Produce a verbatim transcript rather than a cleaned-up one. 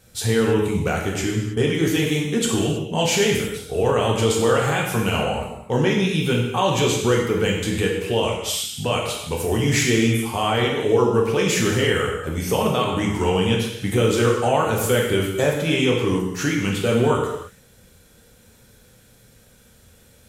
hair looking back at you. Maybe you're thinking, it's cool, I'll shave it. Or I'll just wear a hat from now on. Or maybe even, I'll just break the bank to get plugs. But before you shave, hide, or replace your hair, have you thought about regrowing it? Because there are effective F D A-approved treatments that work.